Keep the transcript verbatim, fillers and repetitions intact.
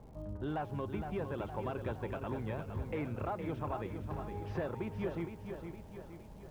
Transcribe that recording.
Las noticias de las comarcas de Cataluña en Radio Sabadell. Servicios y